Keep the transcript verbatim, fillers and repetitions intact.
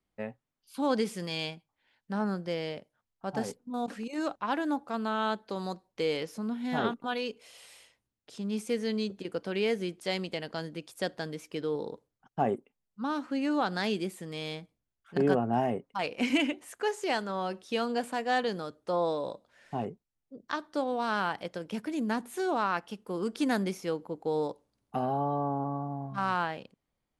ね。そうですね。なので、はい。私も冬あるのかなと思って、その辺あんはい。まり気にせずにっていうか、とりあえず行っちゃえみたいな感じで来ちゃったんですけど、はい。まあ冬はないですね。な冬かった。はない。はい。少しあの気温が下がるのと、はい。あとは、えっと、逆に夏は結構雨季なんですよ、ここ。ああ、はい。